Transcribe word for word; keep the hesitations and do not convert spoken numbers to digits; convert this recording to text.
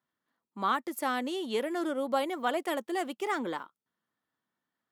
மாட்டு சாணி இருநூறு ரூபாய்னு வலைத்தளத்துல விக்கிறாங்களா?